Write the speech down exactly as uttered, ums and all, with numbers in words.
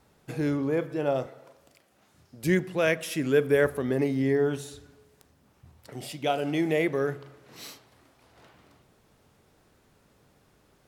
who lived in a duplex. She lived there for many years, and she got a new neighbor.